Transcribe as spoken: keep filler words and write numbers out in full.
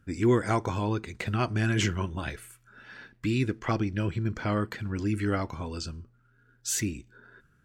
that you are alcoholic and cannot manage your own life. B, that probably no human power can relieve your alcoholism. C,